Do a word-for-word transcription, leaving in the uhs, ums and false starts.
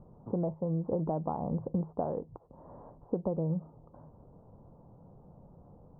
submissions and deadlines and start submitting.